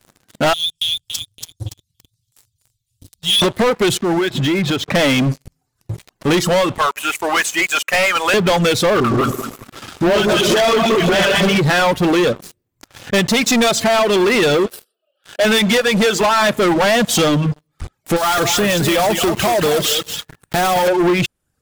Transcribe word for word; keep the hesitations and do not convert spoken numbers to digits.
Now, the purpose for which Jesus came, at least one of the purposes for which Jesus came and lived on this earth, was to show humanity how to live. And teaching us how to live, and then giving his life a ransom for our sins, he also taught us how we